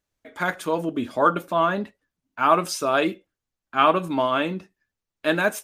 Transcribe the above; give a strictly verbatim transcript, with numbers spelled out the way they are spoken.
Pac twelve will be hard to find, out of sight, out of mind. And that's